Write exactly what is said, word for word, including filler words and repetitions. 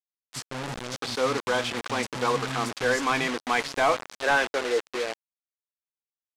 episode of Ratchet and Clank Developer Commentary. My name is Mike Stout. And I'm Tony Garcia.